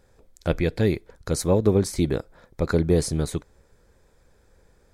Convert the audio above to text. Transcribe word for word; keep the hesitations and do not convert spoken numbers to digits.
Apie tai, kas valdo valstybę, pakalbėsime su